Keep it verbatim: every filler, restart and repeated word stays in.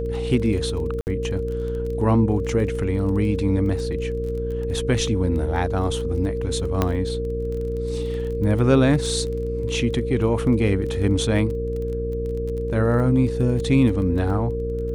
A hideous old creature grumbled dreadfully on reading the message, especially when the lad asked for the necklace of eyes. Nevertheless, she took it off and gave it to him, saying, "There are only thirteen of them now,